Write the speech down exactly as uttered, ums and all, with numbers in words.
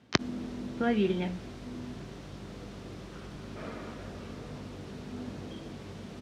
плавильня.